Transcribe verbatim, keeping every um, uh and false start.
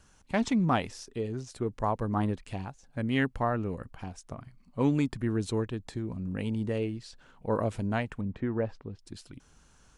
Catching mice is, to a proper-minded cat, a mere parlour pastime, only to be resorted to on rainy days or of a night when too restless to sleep.